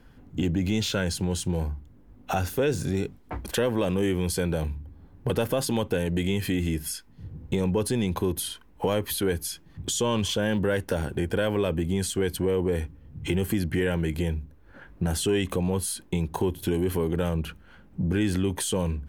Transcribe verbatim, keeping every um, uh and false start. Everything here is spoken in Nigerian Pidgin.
e begin shine small small. At first, the traveler no even send am, but after small time, e begin feel heat. E unbutton im coat, wipe sweat. Sun shine brighter, the traveler begin sweat well well. E no fit bear am again. Na so e comot im coat to the way for ground. Breeze look sun,